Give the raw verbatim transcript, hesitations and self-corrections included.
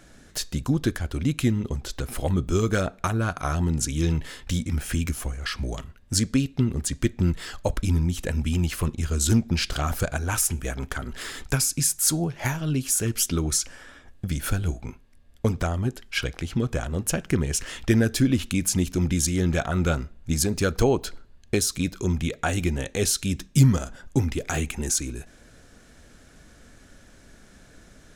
Die gute Katholikin und der fromme Bürger aller armen Seelen, die im Fegefeuer schmoren. Sie beten und sie bitten, ob ihnen nicht ein wenig von ihrer Sündenstrafe erlassen werden kann. Das ist so herrlich selbstlos wie verlogen. Und damit schrecklich modern und zeitgemäß. Denn natürlich geht's nicht um die Seelen der anderen, die sind ja tot. Es geht um die eigene, es geht immer um die eigene Seele.